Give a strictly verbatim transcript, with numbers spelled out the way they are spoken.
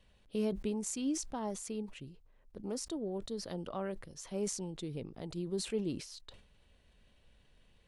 He had been seized by a sentry, but Mister Waters and Oricus hastened to him, and he was released.